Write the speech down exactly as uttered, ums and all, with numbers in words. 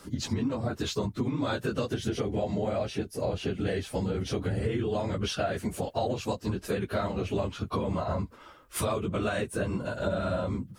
iets minder hard is dan toen. Maar het, dat is dus ook wel mooi als je het, als je het leest. Van, er is ook een hele lange beschrijving van alles wat in de Tweede Kamer is langsgekomen aan fraudebeleid en uh,